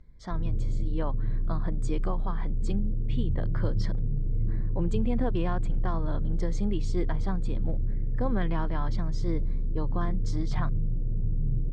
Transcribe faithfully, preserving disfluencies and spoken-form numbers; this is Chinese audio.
上面其实也有嗯很结构化、很精辟的课程。我们今天特别邀请到了明哲心理师来上节目，跟我们聊聊像是有关职场